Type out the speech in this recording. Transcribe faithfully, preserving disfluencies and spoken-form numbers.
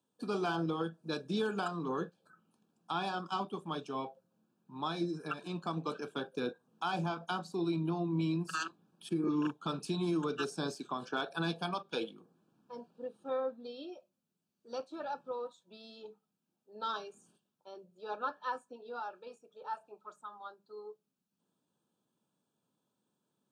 to the landlord that, dear landlord, I am out of my job. My uh, income got affected. I have absolutely no means to continue with the tenancy contract, and I cannot pay you. And preferably, let your approach be nice, and you are not asking, you are basically asking for someone to